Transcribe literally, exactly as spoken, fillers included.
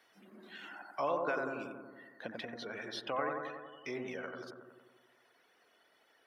Al Ghali contains a historic area.